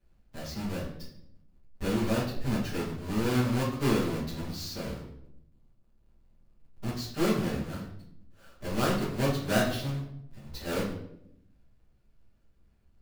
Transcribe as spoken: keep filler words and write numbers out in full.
As he went, their light penetrated more and more clearly into his soul. An extraordinary light, a light at once ravishing and terrible.